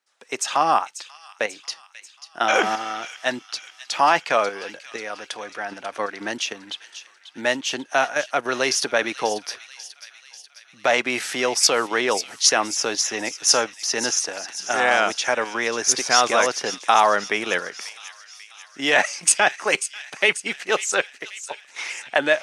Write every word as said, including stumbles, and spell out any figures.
it's Heartbeat. Uh, and Tyco, the other toy brand that I've already mentioned, mentioned uh, uh, released a baby called Baby Feel So Real, which sounds so cynic, so sinister, uh, yeah. which had a realistic sounds skeleton. Like R and B lyrics. Yeah, exactly. Baby Feel So Real. And that